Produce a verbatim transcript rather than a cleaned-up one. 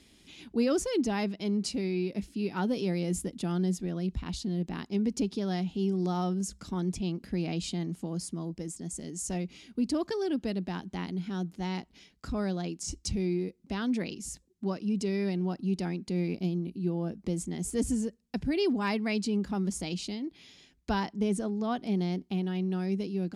We also dive into a few other areas that John is really passionate about. In particular, he loves content creation for small businesses. So we talk a little bit about that and how that correlates to boundaries, what you do and what you don't do in your business. This is a pretty wide-ranging conversation, but there's a lot in it, and I know that you're